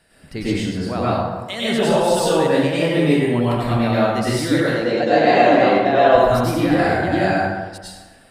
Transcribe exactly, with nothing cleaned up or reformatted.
as well. And there's also an animated one coming out this year. I think. Yeah, yeah.